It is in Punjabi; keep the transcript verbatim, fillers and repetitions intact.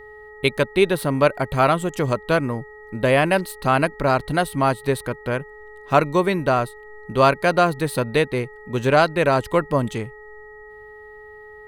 ਇਕੱਤੀ ਦਸੰਬਰ ਅਠਾਰਾਂ ਸੌ ਚੋਹੱਤਰ ਨੂੰ ਦਯਾਨੰਦ ਸਥਾਨਕ ਪ੍ਰਾਰਥਨਾ ਸਮਾਜ ਦੇ ਸਕੱਤਰ ਹਰਗੋਵਿੰਦਦਾਸ ਦਵਾਰਕਾਦਾਸ ਦੇ ਸੱਦੇ ਤੇ ਗੁਜਰਾਤ ਦੇ ਰਾਜਕੋਟ ਪਹੁੰਚੇ।